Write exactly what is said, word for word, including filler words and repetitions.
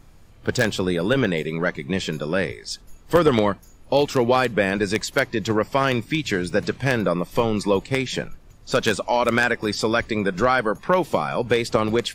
potentially eliminating recognition delays. Furthermore, ultra-wideband is expected to refine features that depend on the phone's location, such as automatically selecting the driver profile based on which